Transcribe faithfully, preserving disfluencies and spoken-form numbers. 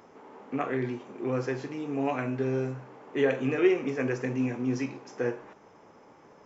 not really, it was actually more under ya in a way misunderstanding ah music style